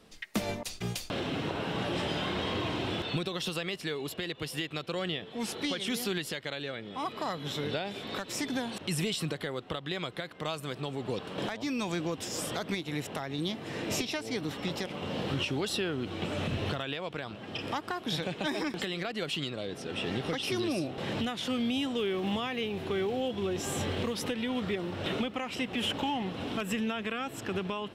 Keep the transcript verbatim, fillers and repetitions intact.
Мы только что заметили, успели посидеть на троне. Успели. Почувствовали себя королевами? А как же? Да? Как всегда. Извечная такая вот проблема, как праздновать Новый год. Один Новый год отметили в Таллине. Сейчас еду в Питер. Ничего себе, королева прям. А как же? В Калининграде вообще не нравится вообще. Не Почему? Здесь. Нашу милую маленькую область просто любим. Мы прошли пешком от Зеленоградска до Балтии.